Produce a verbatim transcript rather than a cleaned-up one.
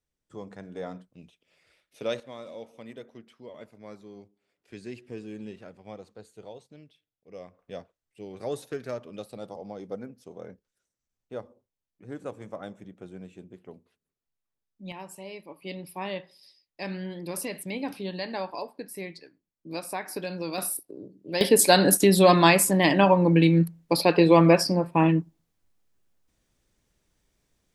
Kulturen kennenlernt und vielleicht mal auch von jeder Kultur einfach mal so für sich persönlich einfach mal das Beste rausnimmt oder ja, so rausfiltert und das dann einfach auch mal übernimmt, so, weil ja, hilft auf jeden Fall einem für die persönliche Entwicklung. Ja, safe, auf jeden Fall. Ähm, du hast ja jetzt mega viele Länder auch aufgezählt. Was sagst du denn so? Was, welches Land ist dir so am meisten in Erinnerung geblieben? Was hat dir so am besten gefallen?